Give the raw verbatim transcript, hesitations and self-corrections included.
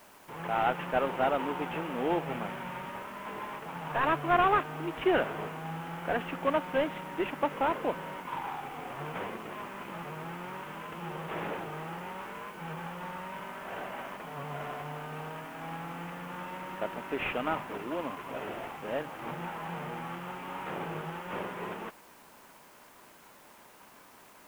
Caraca, os caras usaram a nuvem de novo, mano. Caraca, o cara lá. Mentira. O cara esticou na frente. Deixa eu passar, pô. Os caras estão fechando a rua, mano. Sério.